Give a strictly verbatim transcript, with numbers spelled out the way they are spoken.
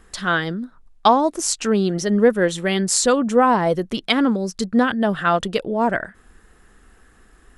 time, all the streams and rivers ran so dry that the animals did not know how to get water.